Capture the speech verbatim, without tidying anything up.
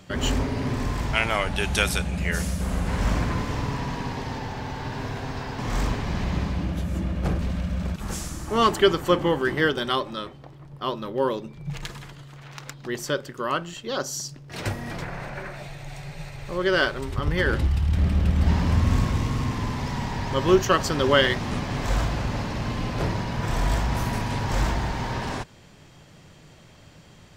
I don't know, it does it in here. Well, it's good to flip over here than out in the out in the world. Reset to garage? Yes. Oh, look at that. I'm, I'm here. My blue truck's in the way.